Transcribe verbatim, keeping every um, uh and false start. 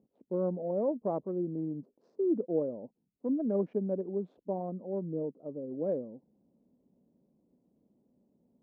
Sperm oil properly means seed oil, from the notion that it was spawn or milt of a whale.